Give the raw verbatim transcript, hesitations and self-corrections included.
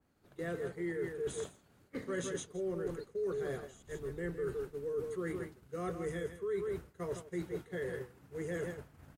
gather here at this precious corner of the courthouse and remember the word freedom. God, we have freedom because people care. We have